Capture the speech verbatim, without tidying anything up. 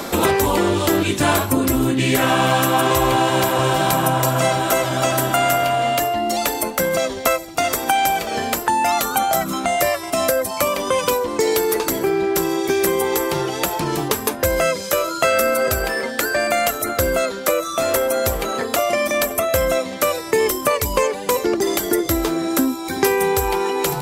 wako itakurudia.